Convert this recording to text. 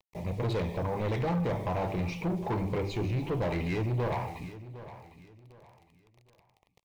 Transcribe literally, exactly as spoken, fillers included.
Ne presentano un elegante apparato in stucco impreziosito da rilievi dorati.